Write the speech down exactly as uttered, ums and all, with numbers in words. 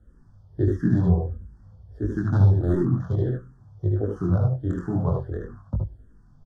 Excusez-moi, c'est ce que nous voulons vous faire, et pour cela, il faut voir clair.